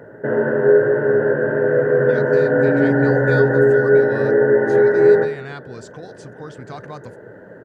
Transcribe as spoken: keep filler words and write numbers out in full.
Yeah, and, and I know now the formula to the Indianapolis Colts. Of course, we talk about the